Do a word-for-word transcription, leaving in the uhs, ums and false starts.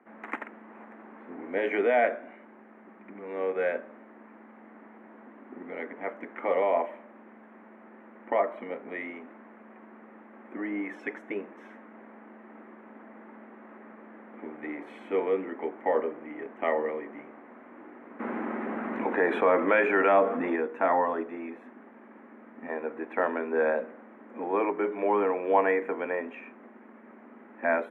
So we measure that, even though that we're going to have to cut off approximately three sixteenths of the cylindrical part of the uh, tower L E D. Okay, so I've measured out the uh, tower L E Ds and have determined that a little bit more than one eighth of an inch has